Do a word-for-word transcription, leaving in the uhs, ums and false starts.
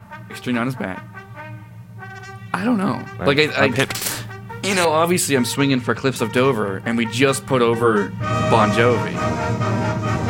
Extreme nine is back. I don't know. Like I, I you know, obviously I'm swinging for Cliffs of Dover, and we just put over Bon Jovi.